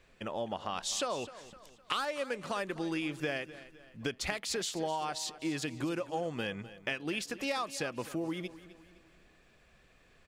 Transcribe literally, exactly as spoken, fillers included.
in Omaha. So I am inclined to believe that the Texas loss is a good omen, at least at the outset, before we